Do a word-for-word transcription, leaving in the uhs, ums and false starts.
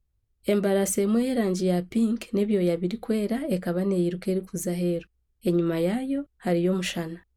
Embaraasi emwe y'erangi ya pink n'ebyoya birikwera ekaba neyiruka erikuza aheeru. Enyima yaayo hariyo omushana.